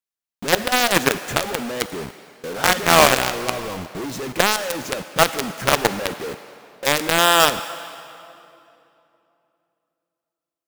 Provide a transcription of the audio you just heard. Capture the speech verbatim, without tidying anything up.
That guy is a troublemaker. And I know it, I love him. He's a guy who's a fucking troublemaker. And, uh,